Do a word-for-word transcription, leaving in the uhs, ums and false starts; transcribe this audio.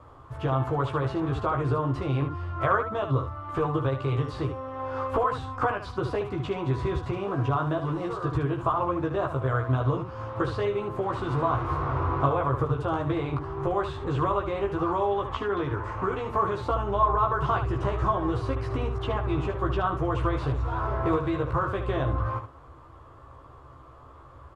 John Force Racing to start his own team, Eric Medlin filled the vacated seat. Force credits the safety changes his team and John Medlin instituted following the death of Eric Medlin for saving Force's life. However, for the time being, Force is relegated to the role of cheerleader, rooting for his son-in-law Robert Hight to take home the sixteenth championship for John Force Racing. It would be the perfect end